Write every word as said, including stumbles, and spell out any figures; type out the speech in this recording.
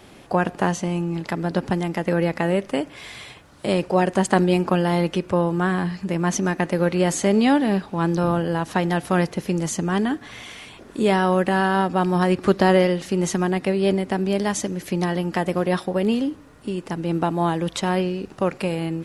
cuartas en el Campeonato de España en categoría cadete, eh, cuartas también con la, el equipo más de máxima categoría senior, eh, jugando la Final Four este fin de semana. Y ahora vamos a disputar el fin de semana que viene también la semifinal en categoría juvenil, y también vamos a luchar porque